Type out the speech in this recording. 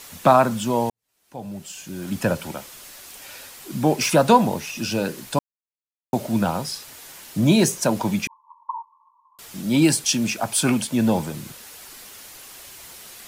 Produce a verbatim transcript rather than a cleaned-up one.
bardzo pomóc literatura. Bo świadomość, że to wokół nas nie jest całkowicie, nie jest czymś absolutnie nowym.